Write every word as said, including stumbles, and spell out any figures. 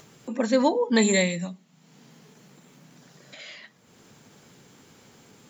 ऊपर से वो नहीं रहेगा।